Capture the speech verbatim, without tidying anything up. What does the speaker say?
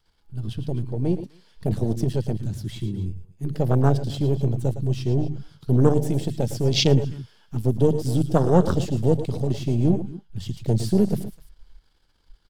לרשות המקומית, כי אנחנו רוצים שאתם תעשו שינוי. אין כוונה שתשאירו את המצב כמו שהוא, אנחנו לא רוצים שתעשו איזשהם עבודות זוטרות חשובות ככל שיהיו, ושתיכנסו לתפקיד.